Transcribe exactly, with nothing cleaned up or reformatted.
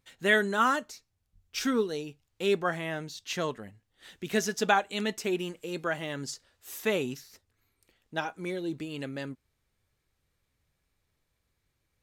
They're not truly Abraham's children because it's about imitating Abraham's faith, not merely being a member.